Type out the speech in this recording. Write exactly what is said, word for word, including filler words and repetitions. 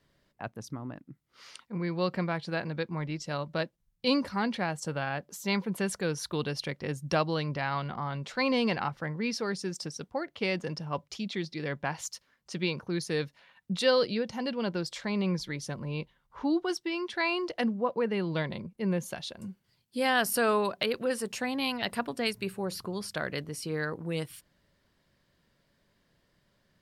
at this moment. And we will come back to that in a bit more detail. But in contrast to that, San Francisco's school district is doubling down on training and offering resources to support kids and to help teachers do their best to be inclusive. Jill, you attended one of those trainings recently. Who was being trained and what were they learning in this session? Yeah, so it was a training a couple days before school started this year with